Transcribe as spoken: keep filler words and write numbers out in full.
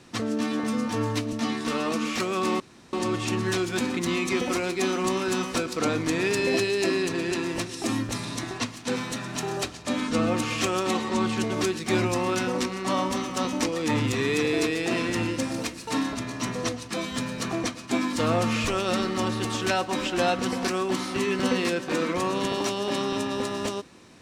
Саша очень любит книги про героев и про месть. Саша хочет быть героем, а он такой и есть. Саша носит шляпу в шляпе страусиное перо.